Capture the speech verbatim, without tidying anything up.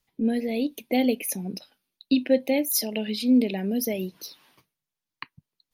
Mosaïque d'Alexandre: hypothèse sur l'origine de la mosaïque.